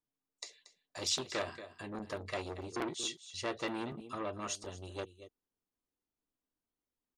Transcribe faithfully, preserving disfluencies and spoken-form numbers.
Així que, en un tancar i obrir d'ulls, ja tenim a la nostra amigueta